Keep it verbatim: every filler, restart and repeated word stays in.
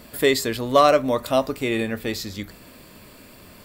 There's a lot of more complicated interfaces you can